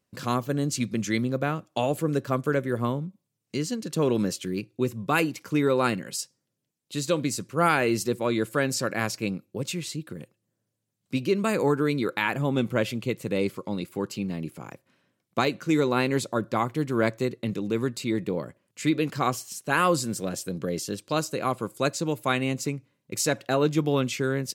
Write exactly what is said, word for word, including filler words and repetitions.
confidence you've been dreaming about, all from the comfort of your home, isn't a total mystery with Byte clear aligners. Just don't be surprised if all your friends start asking, what's your secret? Begin by ordering your at-home impression kit today for only fourteen ninety-five dollars. Byte clear aligners are doctor-directed and delivered to your door. Treatment costs thousands less than braces, plus they offer flexible financing, accept eligible insurance,